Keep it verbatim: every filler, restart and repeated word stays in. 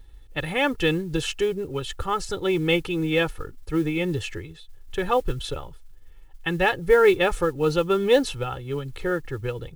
At Hampton, the student was constantly making the effort through the industries to help himself, and that very effort was of immense value in character building.